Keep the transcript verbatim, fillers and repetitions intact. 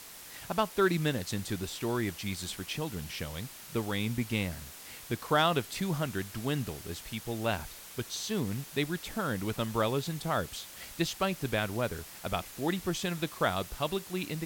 About thirty minutes into the story of Jesus for Children showing, the rain began. The crowd of two hundred dwindled as people left, but soon they returned with umbrellas and tarps. Despite the bad weather, about forty percent of the crowd publicly indicated